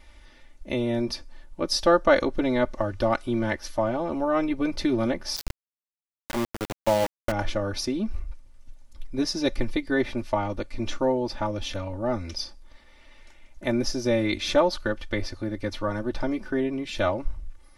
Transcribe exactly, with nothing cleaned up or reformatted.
And let's start by opening up our .emacs file, and we're on Ubuntu Linux. I'm going to install bash R C. This is a configuration file that controls how the shell runs. And this is a shell script basically that gets run every time you create a new shell.